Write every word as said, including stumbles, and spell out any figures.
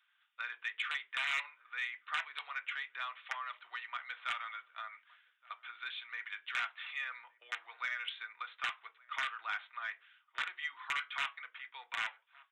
that if they trade down, they probably don't want to trade down far enough to where you might miss out on a, on a position maybe to draft him or Will Anderson. Let's talk with Carter last night. What have you heard talking to people about